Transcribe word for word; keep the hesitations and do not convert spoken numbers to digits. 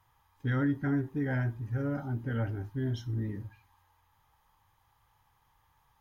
teóricamente garantizada ante las Naciones Unidas